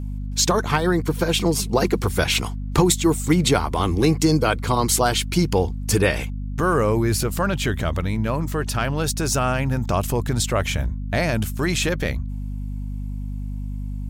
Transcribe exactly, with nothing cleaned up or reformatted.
Start hiring professionals like a professional. Post your free job on linkedin.com slash people today. Burrow is a furniture company known for timeless design and thoughtful construction, and free shipping.